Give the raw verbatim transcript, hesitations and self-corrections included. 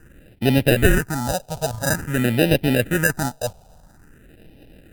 لمثابرة الموقف الخاص بمنزلة نافذة الأصل.